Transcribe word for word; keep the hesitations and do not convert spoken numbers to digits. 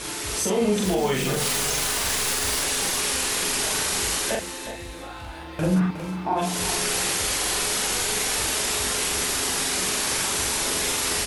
são muito boas, né? É.